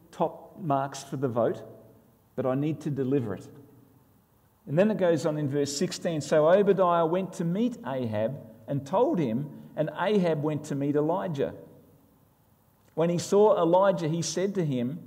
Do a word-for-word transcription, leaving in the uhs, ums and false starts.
top marks for the vote, but I need to deliver it. And then it goes on in verse sixteen, so Obadiah went to meet Ahab and told him, and Ahab went to meet Elijah. When he saw Elijah, he said to him,